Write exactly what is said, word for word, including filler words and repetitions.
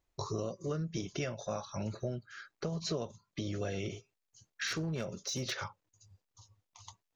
和温比电华航空都作比为枢纽机场。